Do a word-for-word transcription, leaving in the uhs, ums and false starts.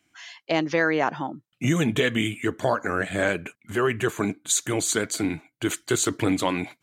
and very at home. You and Debbie, your partner, had very different skill sets and dif- disciplines on